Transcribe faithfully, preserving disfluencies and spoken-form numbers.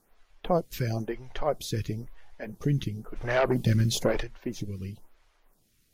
Type founding, typesetting, and printing could now be demonstrated visually.